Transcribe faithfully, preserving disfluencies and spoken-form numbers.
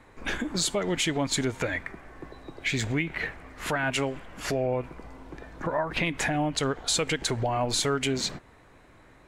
despite what she wants you to think. She's weak, fragile, flawed. Her arcane talents are subject to wild surges.